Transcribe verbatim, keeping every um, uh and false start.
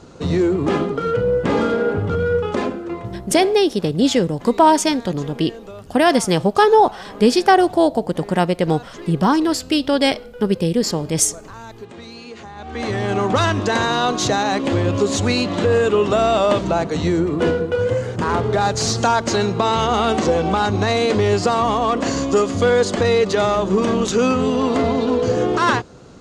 前年比で にじゅうろくパーセント の伸び、これはですね、他のデジタル広告と比べてもにばいのスピードで伸びているそうです。I've got stocks and bonds and my name is on the first page of Who's Who.